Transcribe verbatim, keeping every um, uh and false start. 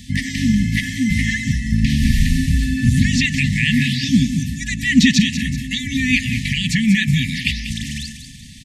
Visit the Random Loop with Adventure Time, only on Cartoon Network.